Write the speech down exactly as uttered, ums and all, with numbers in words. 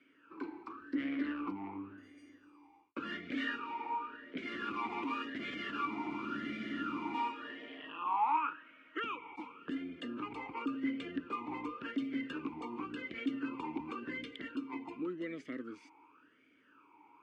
Muy buenas tardes.